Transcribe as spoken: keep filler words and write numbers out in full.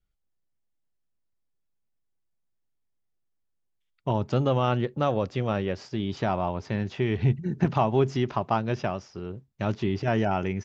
哦，真的吗？也那我今晚也试一下吧。我先去跑步机跑半个小时，然后举一下哑铃。